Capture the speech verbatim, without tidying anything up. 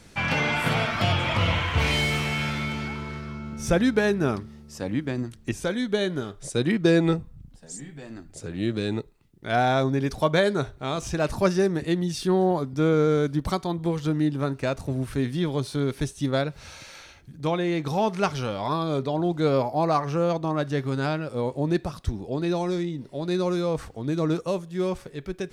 Salut Ben. Salut Ben. Et salut Ben. Salut Ben. Salut Ben. Salut Ben. Ah, on est les trois Ben, hein, c'est la troisième émission de, du Printemps de Bourges deux mille vingt-quatre. On vous fait vivre ce festival dans les grandes largeurs, hein, dans longueur, en largeur, dans la diagonale. Euh, on est partout. On est dans le in, on est dans le off, on est dans le off du off et peut-être